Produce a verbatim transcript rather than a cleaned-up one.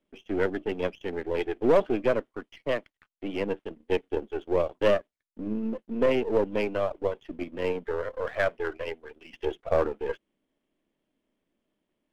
pursue everything Epstein related. But also we've got to protect the innocent victims as well that m- may or may not want to be named or, or have their name released as part of this.